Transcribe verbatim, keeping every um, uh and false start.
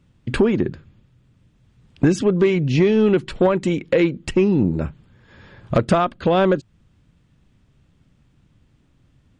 He tweeted. This would be June of twenty eighteen. A top climate